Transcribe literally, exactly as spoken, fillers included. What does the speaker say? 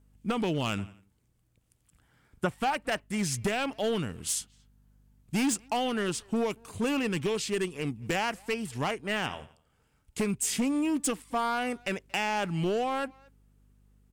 Number one, the fact that these damn owners, these owners who are clearly negotiating in bad faith right now, continue to find and add more